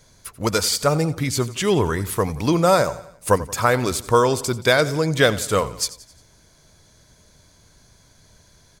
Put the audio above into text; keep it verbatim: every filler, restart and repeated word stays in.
with a stunning piece of jewelry from Blue Nile. From timeless pearls to dazzling gemstones,